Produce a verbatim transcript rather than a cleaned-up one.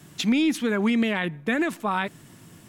which means that we may identify